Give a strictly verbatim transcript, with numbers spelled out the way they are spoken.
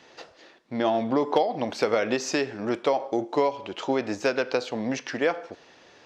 mais en bloquant, donc ça va laisser le temps au corps de trouver des adaptations musculaires pour